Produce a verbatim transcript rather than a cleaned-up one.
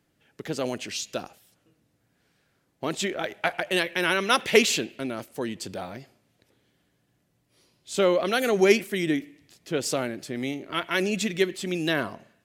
Because I want your stuff. Why don't you, I, I, and, I, and I'm not patient enough for you to die. So I'm not going to wait for you to, to assign it to me. I, I need you to give it to me now.